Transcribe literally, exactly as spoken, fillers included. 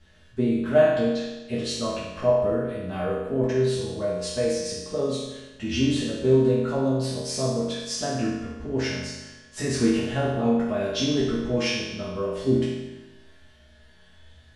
B. Granted, it is not improper in narrow quarters or where the space is enclosed to use in a building columns of somewhat slender proportions, since we can help out by a duly proportionate number of flute.